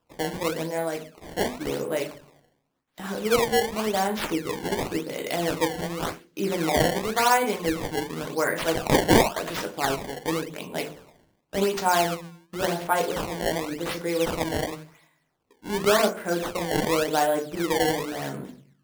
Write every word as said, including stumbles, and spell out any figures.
and they're like, thank you, like, oh, you didn't tell me that, I'm stupid, you're stupid, and it becomes even more of a divide, and it becomes even worse, like, it just applies to anything, like, anytime you're in a fight with someone, and you disagree with someone, you don't approach them really by, like, belittling them